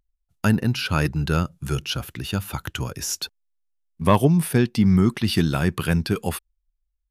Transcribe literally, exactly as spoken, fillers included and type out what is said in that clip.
ein entscheidender wirtschaftlicher Faktor ist. Warum fällt die mögliche Leibrente oft